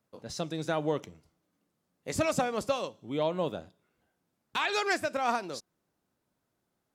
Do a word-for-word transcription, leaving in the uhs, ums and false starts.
That something's not working. Eso lo sabemos todo. We all know that. Algo no está trabajando.